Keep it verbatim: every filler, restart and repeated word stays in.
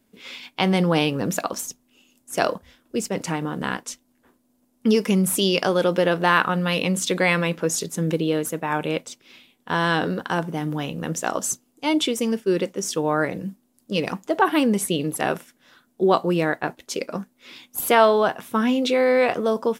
and then weighing themselves. So we spent time on that. You can see a little bit of that on my Instagram. I posted some videos about it, um, of them weighing themselves and choosing the food at the store and, you know, the behind the scenes of what we are up to. So find your local